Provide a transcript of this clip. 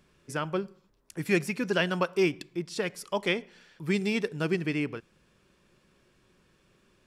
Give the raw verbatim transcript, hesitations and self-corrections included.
Example, if you execute the line number eight, it checks, okay, we need Naveen variable.